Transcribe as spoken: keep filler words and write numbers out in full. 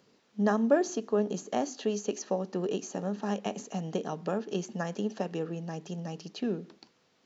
Number sequence IS S three six four two eight seven five X and Date of birth IS nineteen February nineteen ninety two